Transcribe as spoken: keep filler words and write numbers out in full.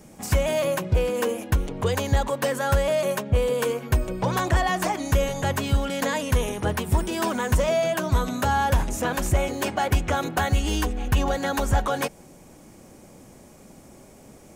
Che, eh, kweni nakupeza we, eh. Umangala zende ngati uli na ine, bati futi unanzelu mambala. Some say ni body company, iwe na muzako ni